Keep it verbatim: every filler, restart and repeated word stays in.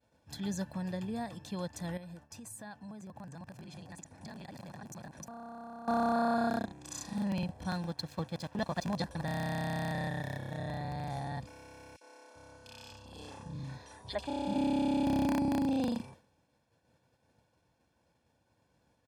tuliweza kuandalia ikiwa tarehe tisa mwezi wa kwanza mwaka elfu mbili ishirini na sita. Mipango tofauti ya chakula kwa wakati mmoja. Lakini